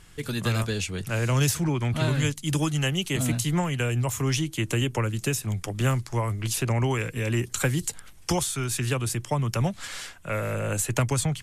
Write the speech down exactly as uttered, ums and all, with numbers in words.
Et qu'on est voilà. à la pêche, oui. Là, on est sous l'eau, donc ouais, il vaut mieux être hydrodynamique. Et ouais. effectivement, il a une morphologie qui est taillée pour la vitesse et donc pour bien pouvoir glisser dans l'eau et, et aller très vite pour se saisir de ses proies notamment. Euh, c'est un poisson qui